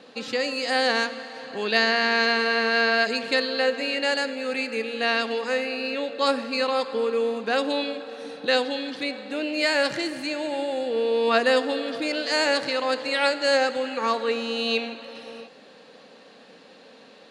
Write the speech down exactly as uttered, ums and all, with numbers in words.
شيئا أولئك الذين لم يرد الله أن يطهر قلوبهم لهم في الدنيا خزي ولهم في الآخرة عذاب عظيم.